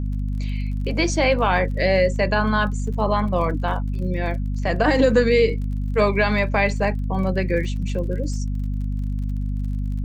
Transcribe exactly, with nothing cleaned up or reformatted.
Bir de şey var, e, Seda'nın abisi falan da orada. Bilmiyorum. Seda'yla da bir program yaparsak onunla da görüşmüş oluruz.